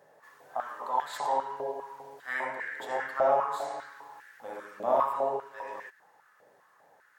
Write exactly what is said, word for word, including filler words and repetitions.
of the gospel and the Gentiles, moving marvel